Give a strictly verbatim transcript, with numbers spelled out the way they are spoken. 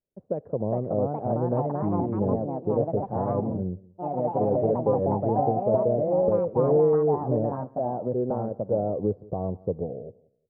That come on, or Animax, you know, give us the time and you know, give us the energy and things like that. But they're, you know, they're not uh, responsible.